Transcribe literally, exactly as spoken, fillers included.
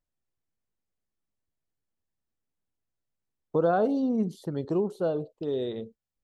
Por ahí se me cruza, viste,